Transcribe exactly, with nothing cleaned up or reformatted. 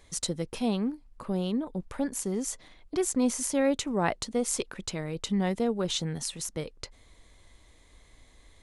To the king, queen, or princes, it is necessary to write to their secretary to know their wish in this respect.